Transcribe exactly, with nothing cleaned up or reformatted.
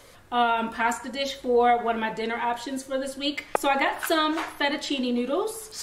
um, pasta dish for one of my dinner options for this week. So I got some fettuccine noodles.